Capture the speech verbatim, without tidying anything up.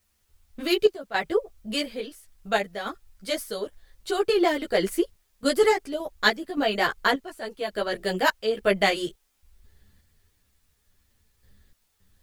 వీటితో పాటు గిర్ హిల్స్, బర్దా, జెస్సోర్, చోటిలాలు కలిసి గుజరాత్లో అధికమైన అల్పసంఖ్యాక వర్గంగా ఏర్పడ్డాయి.